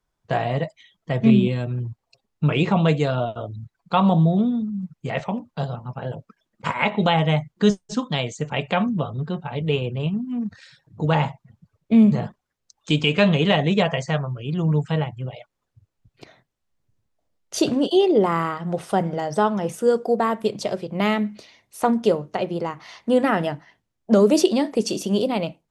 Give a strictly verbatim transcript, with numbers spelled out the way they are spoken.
tệ đấy. Tại Ừ. vì ừm, Mỹ không bao giờ có mong muốn giải phóng, ờ, không phải là thả Cuba ra, cứ suốt ngày sẽ phải cấm vận, cứ phải đè nén Cuba. Ừ. Dạ. chị chị có nghĩ là lý do tại sao mà Mỹ luôn luôn phải làm như vậy không? Chị nghĩ là một phần là do ngày xưa Cuba viện trợ Việt Nam, xong kiểu tại vì là như nào nhỉ? Đối với chị nhá thì chị chỉ nghĩ này này.